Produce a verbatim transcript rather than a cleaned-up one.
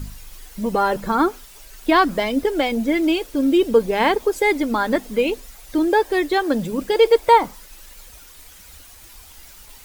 मुबारखां, क्या bank manager ने तुं'दी बगैर कुसै जमानत दे तुं'दा कर्जा मंजूर करी दित्ता ऐ?